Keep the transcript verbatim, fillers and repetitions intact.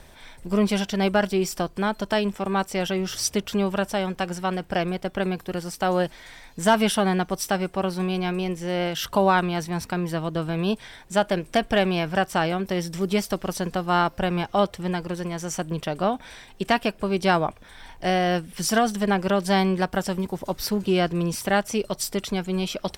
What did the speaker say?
w gruncie rzeczy najbardziej istotna, to ta informacja, że już w styczniu wracają tak zwane premie, te premie, które zostały zawieszone na podstawie porozumienia między szkołami a związkami zawodowymi. Zatem te premie wracają, to jest dwudziestoprocentowa premia od wynagrodzenia zasadniczego i tak jak powiedziałam, wzrost wynagrodzeń dla pracowników obsługi i administracji od stycznia wyniesie od